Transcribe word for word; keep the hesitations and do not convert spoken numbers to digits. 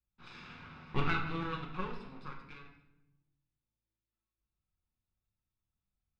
We'll have more on the post, and we'll talk together.